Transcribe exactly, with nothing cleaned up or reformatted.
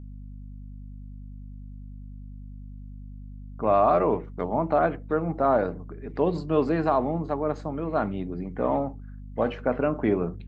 Claro, fica à vontade de perguntar. Todos os meus ex-alunos agora são meus amigos, então pode ficar tranquila.